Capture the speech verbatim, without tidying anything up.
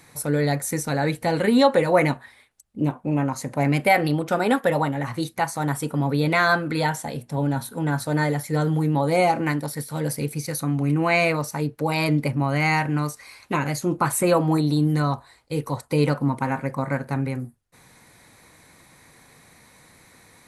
solo el acceso a la vista al río, pero bueno, no, uno no se puede meter, ni mucho menos, pero bueno, las vistas son así como bien amplias, hay toda una, una zona de la ciudad muy moderna, entonces todos los edificios son muy nuevos, hay puentes modernos, nada, es un paseo muy lindo, eh, costero como para recorrer también.